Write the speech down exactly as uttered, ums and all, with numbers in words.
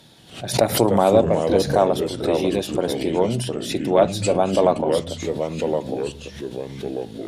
Està formada per tres cales protegides per espigons situats davant de la costa.